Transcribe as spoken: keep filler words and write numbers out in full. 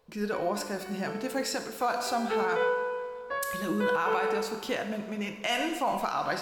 givet dig overskriften her, men det er for eksempel folk, som har, eller uden arbejde, det er også forkert, men, men en anden form for arbejde.